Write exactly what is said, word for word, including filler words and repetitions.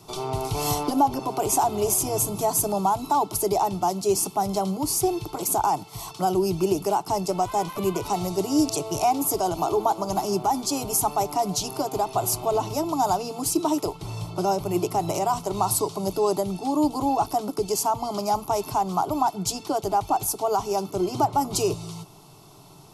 Lembaga Peperiksaan Malaysia sentiasa memantau persediaan banjir sepanjang musim peperiksaan melalui Bilik Gerakan Jabatan Pendidikan Negeri J P N. Segala maklumat mengenai banjir disampaikan jika terdapat sekolah yang mengalami musibah itu. Pegawai pendidikan daerah termasuk pengetua dan guru-guru akan bekerjasama menyampaikan maklumat jika terdapat sekolah yang terlibat banjir.